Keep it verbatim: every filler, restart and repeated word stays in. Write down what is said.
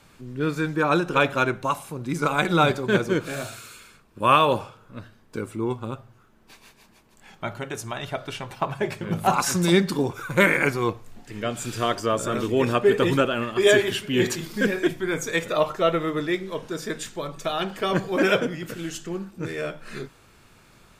Nur sind wir alle drei gerade baff von dieser Einleitung. Also, ja. Wow, der Flo, ha? Man könnte jetzt meinen, ich habe das schon ein paar Mal gemacht. Was ein Intro. Also, den ganzen Tag saß er im Büro und hat mit der hunderteinundachtzig ja, ich, gespielt. Ich, ich, bin jetzt, ich bin jetzt echt auch gerade am Überlegen, ob das jetzt spontan kam oder wie viele Stunden er...